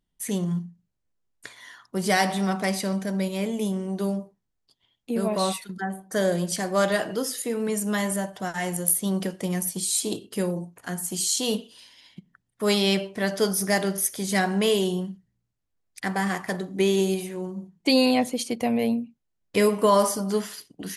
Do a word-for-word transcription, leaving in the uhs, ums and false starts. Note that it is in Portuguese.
Sim. O Diário de uma Paixão também é lindo. Eu Eu acho. gosto bastante. Agora, dos filmes mais atuais, assim, que eu tenho assisti, que eu assisti, foi Para Todos os Garotos que Já Amei, A Barraca do Beijo. Sim, assisti também. Eu gosto do, do